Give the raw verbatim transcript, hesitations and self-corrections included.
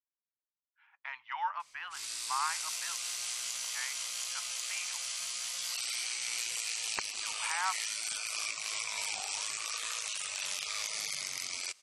And your ability, my ability, okay, to feel, to have